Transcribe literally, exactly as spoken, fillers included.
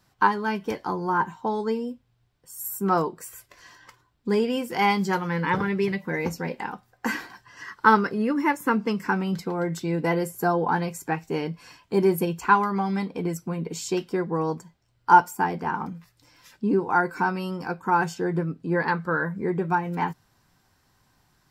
I like it a lot. Holy smokes. Ladies and gentlemen, I want to be an Aquarius right now. um, you have something coming towards you that is so unexpected. It is a tower moment. It is going to shake your world upside down. You are coming across your, your emperor, your divine master.